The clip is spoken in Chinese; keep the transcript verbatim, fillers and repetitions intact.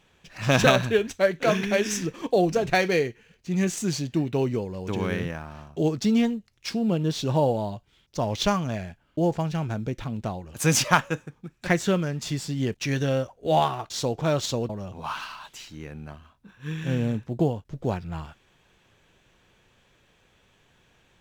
夏天才刚开始哦，在台北今天四十度都有了，我觉得。对呀、啊，我今天出门的时候哦，早上哎，我有方向盘被烫到了，真假的？开车门其实也觉得哇，手快要熟了，哇，天哪！嗯，不过不管啦。